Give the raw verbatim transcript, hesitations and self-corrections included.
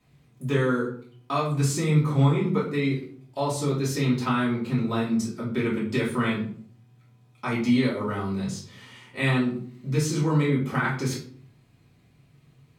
they're of the same coin, but they also at the same time can lend a bit of a different idea around this. And this is where maybe practice